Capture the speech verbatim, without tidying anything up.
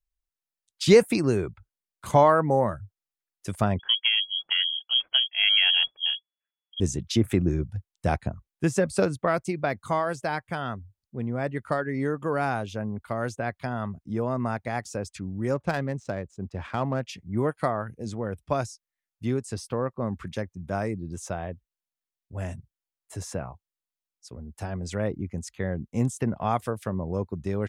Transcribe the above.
Jiffy Lube, car more. To find visit jiffy lube dot com. This episode is brought to you by cars dot com. When you add your car to your garage on cars dot com, you'll unlock access to real-time insights into how much your car is worth. Plus, view its historical and projected value to decide when to sell. So when the time is right, you can secure an instant offer from a local dealer